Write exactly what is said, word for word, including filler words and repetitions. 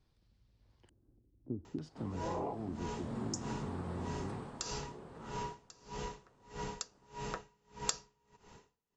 The system is old.